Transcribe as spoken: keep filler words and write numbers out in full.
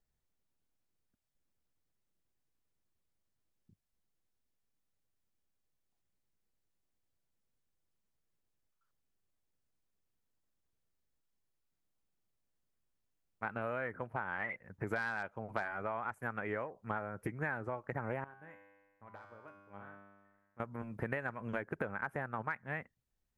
Bạn ơi, không phải, thực ra là không phải là do Arsenal nó yếu mà chính là do cái thằng Real ấy, nó đá vớ vẩn quá. Mà, thế nên là mọi người cứ tưởng là Arsenal nó mạnh đấy.